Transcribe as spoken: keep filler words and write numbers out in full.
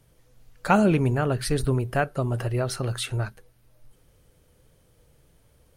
Cal eliminar l'excés d'humitat del material seleccionat.